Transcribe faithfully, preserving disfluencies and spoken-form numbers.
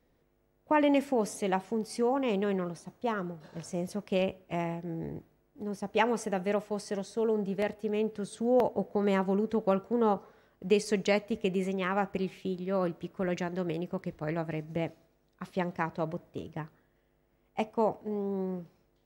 Quale ne fosse la funzione noi non lo sappiamo, nel senso che ehm, non sappiamo se davvero fossero solo un divertimento suo o come ha voluto qualcuno dei soggetti che disegnava per il figlio, il piccolo Gian Domenico, che poi lo avrebbe affiancato a bottega. Ecco, mh,